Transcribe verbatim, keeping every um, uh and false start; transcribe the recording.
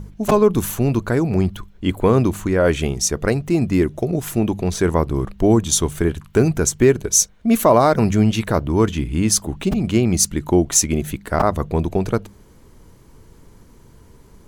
O valor do fundo caiu muito, e quando fui à agência para entender como o fundo conservador pôde sofrer tantas perdas, me falaram de um indicador de risco que ninguém me explicou o que significava quando contratei.